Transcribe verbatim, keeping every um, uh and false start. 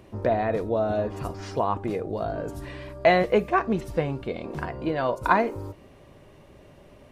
bad it was, how sloppy it was. And it got me thinking, I, you know, I